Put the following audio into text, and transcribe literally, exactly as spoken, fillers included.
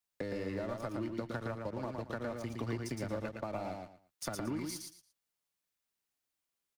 Eh, gana San Luis dos carreras por una, dos carreras, cinco hits sin errores para San Luis.